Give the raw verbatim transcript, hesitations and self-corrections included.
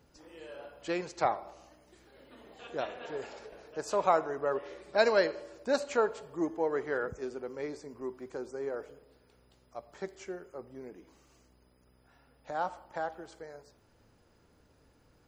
Jamestown. Yeah, it's so hard to remember. Anyway, this church group over here is an amazing group because they are a picture of unity. Half Packers fans,